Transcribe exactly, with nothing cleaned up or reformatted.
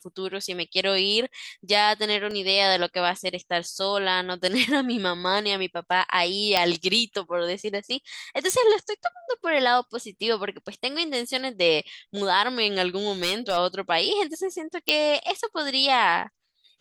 futuro, si me quiero ir, ya tener una idea de lo que va a ser estar sola, no tener a mi mamá ni a mi papá ahí al grito, por decir así. Entonces lo estoy tomando por el lado positivo, porque pues tengo intenciones de mudarme en algún momento a otro país, entonces siento que eso podría